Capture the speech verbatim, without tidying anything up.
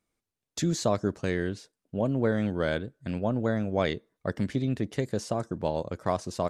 Two soccer players, one wearing red and one wearing white, are competing to kick a soccer ball across a soccer